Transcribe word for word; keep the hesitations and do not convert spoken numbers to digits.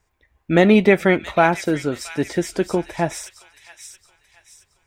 Many different classes of statistical tests